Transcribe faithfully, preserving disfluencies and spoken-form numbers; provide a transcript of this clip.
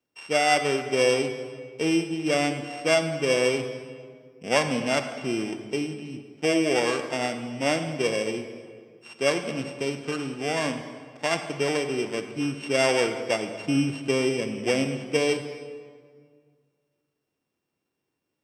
Saturday, eighty on Sunday, warming up to eighty-four on Monday. Still going to stay pretty warm. Possibility of a few showers by Tuesday and Wednesday.